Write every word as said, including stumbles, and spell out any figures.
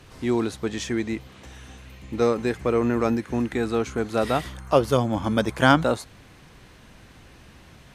یولس بجې شوې دي. د دې خپرونې وړاندې کوونکی زه شعیب زاده او زه محمد اکرام. تاسو